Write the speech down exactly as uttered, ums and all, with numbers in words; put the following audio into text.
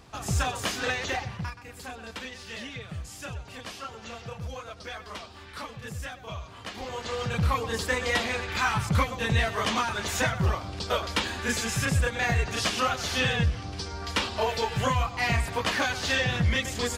So slick that I can television. Yeah. Self-control of the water bearer. Cold as ever. Born on the coldest day of hip-hop's golden era. Modern terror. Uh, this is systematic destruction. Over raw ass percussion. Mixed with